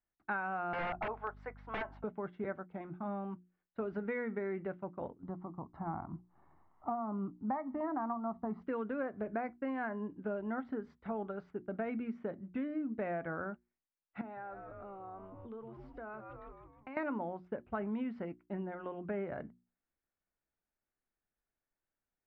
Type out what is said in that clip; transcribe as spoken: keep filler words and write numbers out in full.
uh, over six months before she ever came home. So it was a very, very difficult, difficult time. Um, back then, I don't know if they still do it, but back then the nurses told us that the babies that do better have um, little stuffed animals that play music in their little bed.